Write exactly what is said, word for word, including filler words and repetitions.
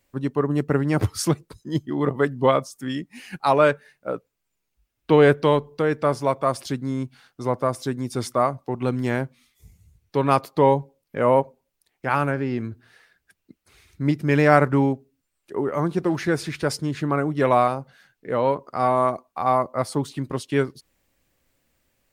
pravděpodobně první a poslední úroveň bohatství, ale to je, to, to je ta zlatá střední, zlatá střední cesta, podle mě. To nad to, jo, já nevím, mít miliardu, on tě to už je si šťastnějšíma neudělá, jo, a, a, a jsou s tím prostě